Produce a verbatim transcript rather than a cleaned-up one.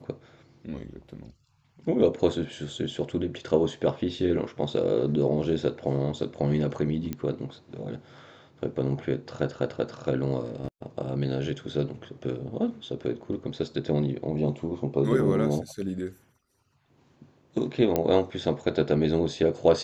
quoi. Ouais, exactement. Oui, après, c'est sur- c'est surtout des petits travaux superficiels, hein. Je pense à de ranger, ça te prend, ça te prend une après-midi, quoi. Donc ça devrait, ça devrait pas non plus être très très très très long à, à aménager tout ça. Donc ça peut, ouais, ça peut être cool. Comme ça cet été on, y, on vient tous, on passe des Oui, bons voilà, c'est moments. ça l'idée. Ok, bon, ouais, en plus après t'as ta maison aussi à Croatie.